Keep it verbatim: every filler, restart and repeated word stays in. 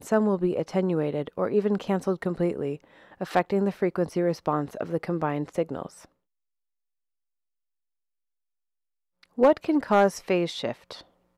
some will be attenuated or even canceled completely, affecting the frequency response of the combined signals. What can cause phase shift?